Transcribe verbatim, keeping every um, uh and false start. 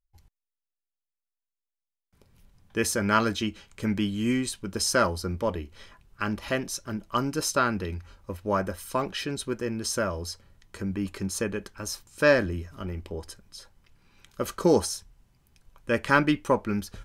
This analogy can be used with the cells and body, and hence an understanding of why the functions within the cells can be considered as fairly unimportant. Of course, there can be problems